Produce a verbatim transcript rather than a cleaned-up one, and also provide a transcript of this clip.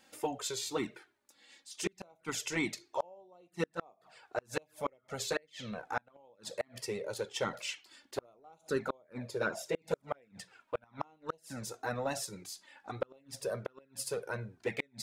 folks asleep. Street after street, all lighted up as if for a procession, and all as empty as a church, till at last I got into that state of mind when a man listens and listens and begins to and begins to and begins